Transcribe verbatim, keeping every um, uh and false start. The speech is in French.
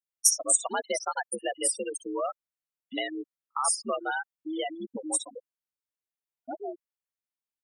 Ça va sûrement descendre à cause de la blessure de Tua, mais en ce moment, Miami, pour moi, sont bons. Okay.